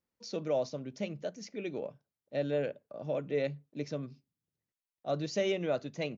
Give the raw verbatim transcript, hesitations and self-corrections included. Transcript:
så bra som du tänkte att det skulle gå? Eller har det liksom... Ja, du säger nu att du tänkte